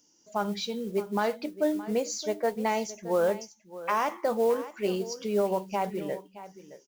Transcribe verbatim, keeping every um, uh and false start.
function with multiple misrecognized words, add the whole phrase to your vocabulary.